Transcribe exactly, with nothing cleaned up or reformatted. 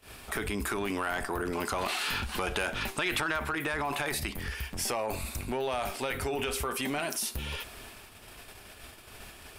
cooking cooling rack or whatever you want to call it. But uh, I think it turned out pretty daggone tasty. So we'll uh, let it cool just for a few minutes.